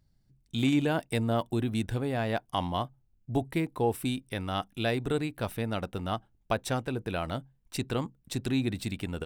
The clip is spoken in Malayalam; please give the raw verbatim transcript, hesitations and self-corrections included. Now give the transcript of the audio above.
ലീല എന്ന ഒരു വിധവയായ അമ്മ ബുക്ക് എ കോഫി എന്ന ലൈബ്രറി കഫേ നടത്തുന്ന പശ്ചാത്തലത്തിലാണ് ചിത്രം ചിത്രീകരിച്ചിരിക്കുന്നത്.